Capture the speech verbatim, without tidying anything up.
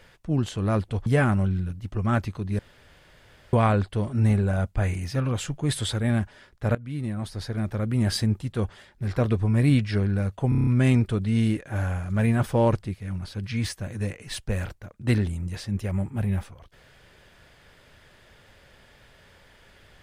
espulso l'alto Iano, il diplomatico di alto nel paese. Allora su questo Serena Tarabini, la nostra Serena Tarabini, ha sentito nel tardo pomeriggio il commento di uh, Marina Forti, che è una saggista ed è esperta dell'India. Sentiamo Marina Forti.